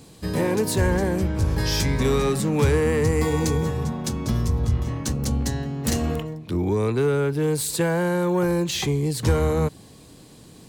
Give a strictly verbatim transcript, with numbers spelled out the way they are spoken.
Anytime she goes away, the wonder this time when she's gone.